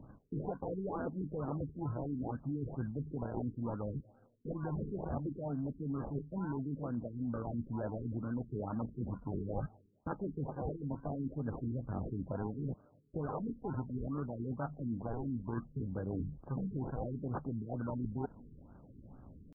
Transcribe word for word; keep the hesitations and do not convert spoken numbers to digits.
इससे पहले आयत में क़यामत की हाल वाक़िए शिद्दत से बयान किया गया और बहुत से साबिक़ा उम्मतों में से उन लोगों का अंजाम बयान किया गया जिन्होंने क़यामत को झुठलाया ताकि सारे मकाम को नसीहत हासिल करेंगे। क़यामत को झुठलाने वालों का अंजाम देख के डरे। तो शायद उसके बाद वाली दो